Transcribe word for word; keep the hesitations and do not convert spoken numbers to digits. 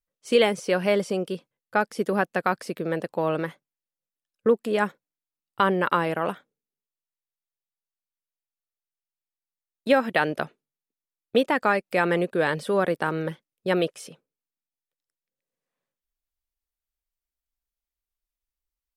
Silensio Helsinki kaksituhattakaksikymmentäkolme. Lukija Anna Airola. Johdanto. Mitä kaikkea me nykyään suoritamme ja miksi?